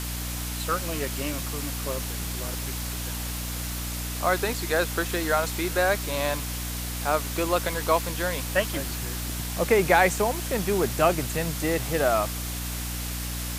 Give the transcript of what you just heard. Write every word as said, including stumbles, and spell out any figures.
certainly a game improvement club that a lot of people could benefit. All right, thanks you guys. Appreciate your honest feedback, and have good luck on your golfing journey. Thank you. Okay guys, so I'm just going to do what Doug and Tim did, hit a